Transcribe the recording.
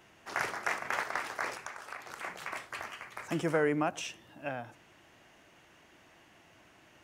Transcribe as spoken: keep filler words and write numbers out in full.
Thank you very much. Uh,